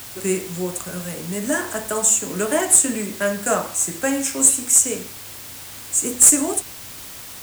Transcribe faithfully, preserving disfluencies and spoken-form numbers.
votre ré. Mais là, attention, le ré absolu, encore, c'est pas une chose fixée. C'est votre